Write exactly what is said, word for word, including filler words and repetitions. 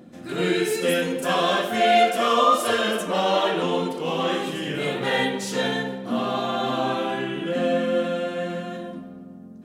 Grüßt den Tag viel tausendmal und euch, ihr Menschen.